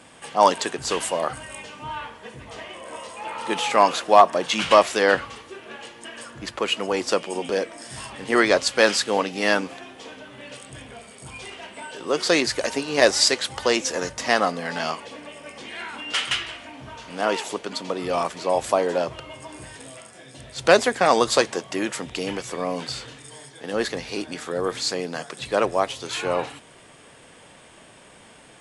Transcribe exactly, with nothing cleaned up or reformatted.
I only took it so far. Good strong squat by G-Buff there. He's pushing the weights up a little bit. And here we got Spence going again. It looks like he's, I think he has six plates and a ten on there now. And now he's flipping somebody off. He's all fired up. Spencer kind of looks like the dude from Game of Thrones. I know he's going to hate me forever for saying that, but you got to watch this show.